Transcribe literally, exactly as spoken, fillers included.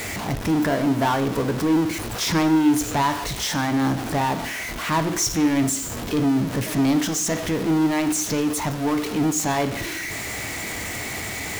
I think are invaluable, to bring Chinese back to China that have experience in the financial sector in the United States, have worked inside